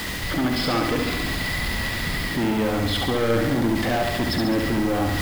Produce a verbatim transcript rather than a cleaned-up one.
conic socket. The uh, square end of the tap fits in every uh,